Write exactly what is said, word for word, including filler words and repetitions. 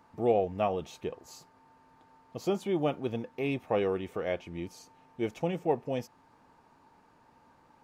Brawl knowledge skills. Now, since we went with an A priority for attributes, we have twenty-four points